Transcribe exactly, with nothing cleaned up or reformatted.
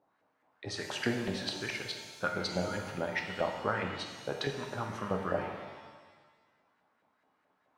It's extremely suspicious that there's no information about brains that didn't come from a brain.